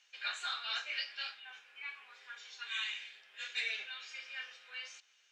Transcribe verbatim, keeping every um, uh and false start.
Casaba, directo. Mira cómo está Susana. Lo que no sé si después.